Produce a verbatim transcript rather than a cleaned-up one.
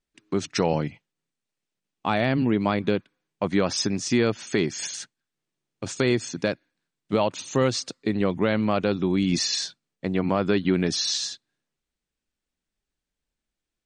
with joy. I am reminded of your sincere faith, a faith that dwelt first in your grandmother Louise and your mother Eunice.